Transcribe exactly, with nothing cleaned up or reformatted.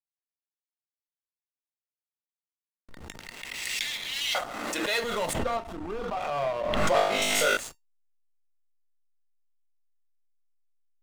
Today we're going to start the ribeye uh,